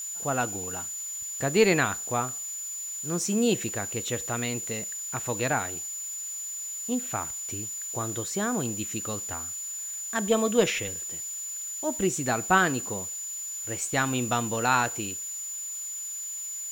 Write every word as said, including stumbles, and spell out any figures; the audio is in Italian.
acqua alla gola. Cadere in acqua non significa che certamente affogherai. Infatti, quando siamo in difficoltà, abbiamo due scelte. O presi dal panico, restiamo imbambolati